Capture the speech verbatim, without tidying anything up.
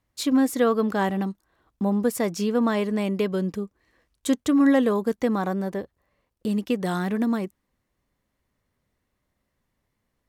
Alzheimer's രോഗം കാരണം മുമ്പ് സജീവമായിരുന്ന എൻറെ ബന്ധു ചുറ്റുമുള്ള ലോകത്തെ മറന്നത് എനിക്ക് ദാരുണമായി .